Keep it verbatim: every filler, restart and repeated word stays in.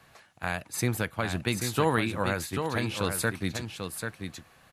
Uh, seems like quite uh, a big story, like or, has story or has the potential, certainly, potential to, certainly to